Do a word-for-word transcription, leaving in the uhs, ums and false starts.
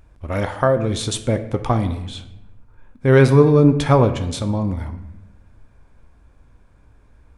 but I hardly suspect the Pineys. There is little intelligence among them.